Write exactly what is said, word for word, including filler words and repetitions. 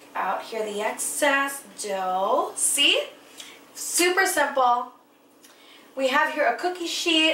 out here the excess dough. See? Super simple. We have here a cookie sheet.